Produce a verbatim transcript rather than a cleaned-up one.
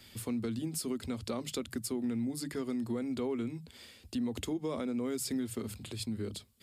von Berlin zurück nach Darmstadt gezogenen Musikerin Gwen Dolan, die im Oktober eine neue Single veröffentlichen wird.